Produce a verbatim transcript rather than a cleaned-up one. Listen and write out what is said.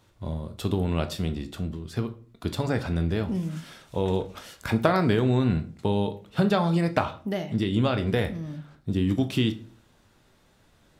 어, 저도 오늘 아침에 이제 정부 세부, 그 청사에 갔는데요. 음. 어, 간단한 내용은 뭐 현장 확인했다. 네. 이제 이 말인데 음. 이제 유국희